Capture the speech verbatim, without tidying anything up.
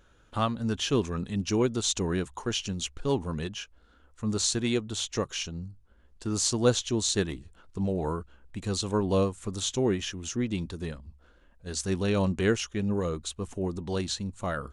Tom and the children enjoyed the story of Christian's pilgrimage from the city of destruction to the celestial city, the more because of her love for the story she was reading to them, as they lay on bearskin rugs before the blazing fire.